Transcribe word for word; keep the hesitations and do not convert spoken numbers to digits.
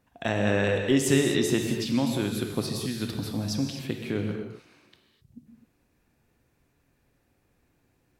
Euh, et, c'est, et c'est effectivement ce, ce processus de transformation qui fait que